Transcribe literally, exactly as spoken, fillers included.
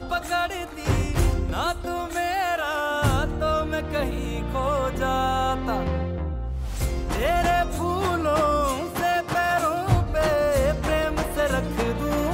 पकड़ती ना तू मेरा तो मैं कहीं खो जाता, तेरे फूलों से पैरों पे प्रेम से रख दूं।